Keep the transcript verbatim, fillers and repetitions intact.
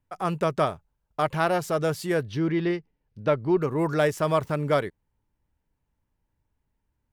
अन्ततः अठार सदस्यीय ज्युरीले द गुड रोडलाई समर्थन गर्यो।